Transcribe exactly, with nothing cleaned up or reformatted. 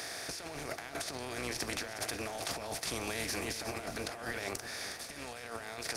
someone who absolutely needs to be drafted in all twelve team leagues, and he's someone I've been targeting in the later rounds because